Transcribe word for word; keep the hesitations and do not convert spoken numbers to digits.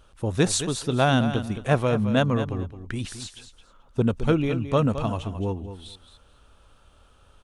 For this was the land of the ever-memorable beast, the Napoleon Bonaparte of wolves.